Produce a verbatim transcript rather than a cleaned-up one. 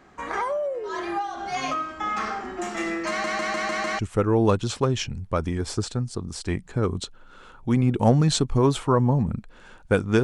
Body roll big. To federal legislation by the assistance of the state codes, we need only suppose for a moment that this